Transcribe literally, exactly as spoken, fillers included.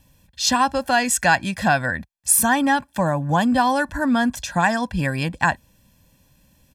Shopify's got you covered. Sign up for a one dollar per month trial period at